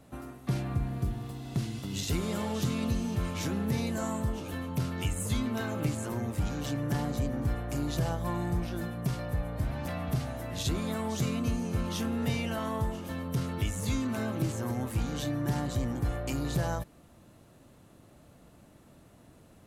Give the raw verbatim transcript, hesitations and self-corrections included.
Géant-génie, je mélange les humeurs, les envies, j'imagine et j'arrange. Géant-génie, je mélange les humeurs, les envies, j'imagine et j'arrange.